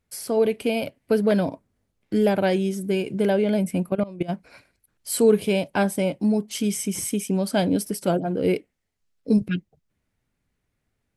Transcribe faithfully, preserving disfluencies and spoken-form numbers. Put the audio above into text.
sobre que, pues bueno, la raíz de, de la violencia en Colombia surge hace muchísimos años, te estoy hablando de un par.